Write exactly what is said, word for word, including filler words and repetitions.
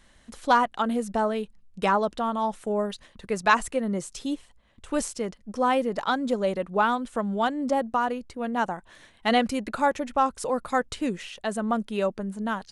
flat on his belly, galloped on all fours, took his basket in his teeth, twisted, glided, undulated, wound from one dead body to another, and emptied the cartridge box or cartouche as a monkey opens a nut.